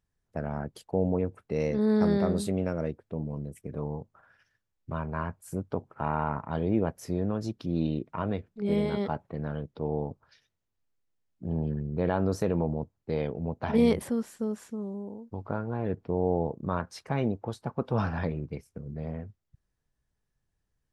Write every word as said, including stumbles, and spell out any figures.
たら気候も良くて、多分楽しみながら行くと思うんですけど、まあ夏とか、あるいは梅雨の時期、雨降ってる中ってなると、うん、で、ランドセルも持って重たね、いそうそうそと考えると、まあ近いに越したことはないですよね。